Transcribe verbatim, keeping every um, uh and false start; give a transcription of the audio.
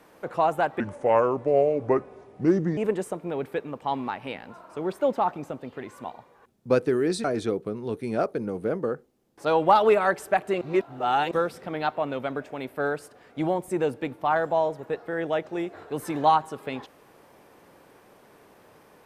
cause that big fireball, but maybe even just something that would fit in the palm of my hand. So we're still talking something pretty small. But there is eyes open looking up in November. So while we are expecting mid-burst coming up on November twenty-first, you won't see those big fireballs with it very likely. You'll see lots of faint